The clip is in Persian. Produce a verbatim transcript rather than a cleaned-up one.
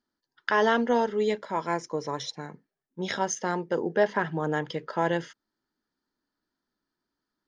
قلم را روی کاغذ گذاشتم. میخواستم به او بفهمانم که کار ف...